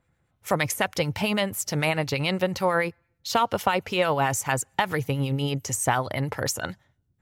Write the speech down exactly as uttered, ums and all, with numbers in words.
From accepting payments to managing inventory, Shopify P O S has everything you need to sell in person.